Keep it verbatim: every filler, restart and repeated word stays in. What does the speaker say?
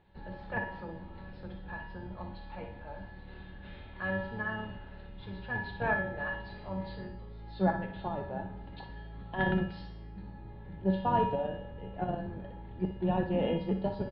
a stencil sort of pattern onto paper, and now she's transferring that onto ceramic fibre, and the fibre, um, the idea is it doesn't